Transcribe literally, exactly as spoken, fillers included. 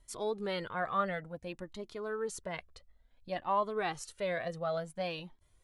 Old men are honored with a particular respect, yet all the rest fare as well as they.